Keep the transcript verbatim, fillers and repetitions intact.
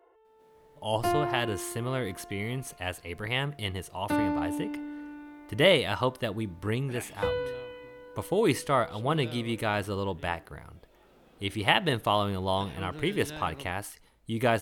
also had a similar experience as Abraham in his offering of Isaac? Today, I hope that we bring this out. Before we start, I want to give you guys a little background. If you have been following along in our previous podcast, you guys